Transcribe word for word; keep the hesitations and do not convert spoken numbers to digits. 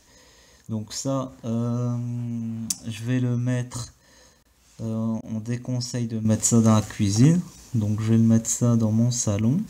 Donc ça, euh, je vais le mettre, euh, on déconseille de mettre ça dans la cuisine, donc je vais le mettre ça dans mon salon.